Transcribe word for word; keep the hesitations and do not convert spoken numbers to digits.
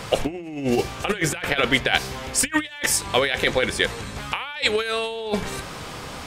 Ooh, I know exactly how to beat that. C reacts. Oh wait, I can't play this yet. I will